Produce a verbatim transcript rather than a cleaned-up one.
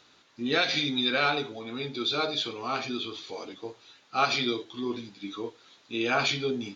Gli acidi minerali comunemente usati sono acido solforico, acido cloridrico e acido nitrico.